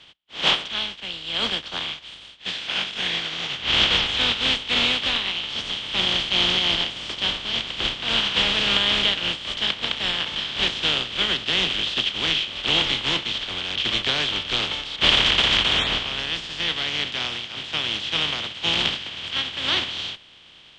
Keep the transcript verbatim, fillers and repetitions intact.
Time for yoga class. It's five thirty in the morning. So who's the new guy? Just a friend of the family I got stuck with. Oh, I wouldn't mind getting stuck with that. It's a very dangerous situation. There won't be groupies coming at you, but guys with guns. Oh, now this is it right here, Dolly. I'm telling you, chilling by the pool.